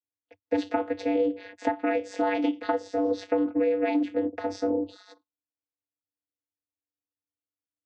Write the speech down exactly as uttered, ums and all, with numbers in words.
This property separates sliding puzzles from rearrangement puzzles.